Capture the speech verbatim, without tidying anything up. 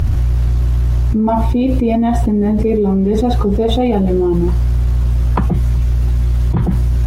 McPhee tiene ascendencia irlandesa, escocesa y alemana.